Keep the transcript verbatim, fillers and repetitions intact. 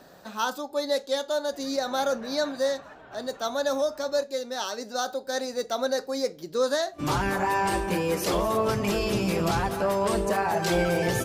હાસુ કોઈને કહેતો નથી, એ અમારો નિયમ છે. અને તમને શું ખબર કે મેં આવી જ વાતો કરી છે? તમને કોઈએ કીધો છે? મારા તે સોની વાતો ચાલે.